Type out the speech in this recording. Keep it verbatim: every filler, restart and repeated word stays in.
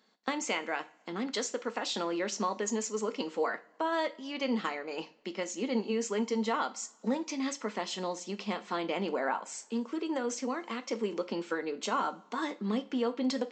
I'm Sandra, and I'm just the professional your small business was looking for. But you didn't hire me because you didn't use LinkedIn Jobs. LinkedIn has professionals you can't find anywhere else, including those who aren't actively looking for a new job, but might be open to the